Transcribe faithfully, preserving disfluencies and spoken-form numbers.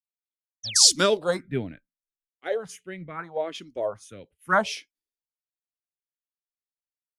and smell great doing it. Irish Spring Body Wash and Bar Soap. Fresh,